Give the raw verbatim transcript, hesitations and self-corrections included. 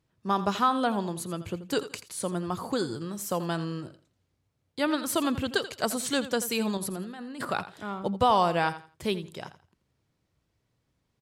man behandlar honom som en produkt, som en maskin, som en ja men som en produkt. Alltså sluta se honom som en människa ja. Och bara tänka